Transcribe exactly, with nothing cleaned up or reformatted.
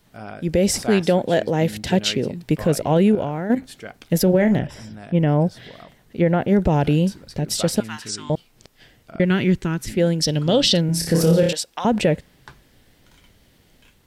You basically don't let life touch you because all you are is awareness. You know, you're not your body. That's just a vessel. You're not your thoughts, feelings, and emotions because those are just objects.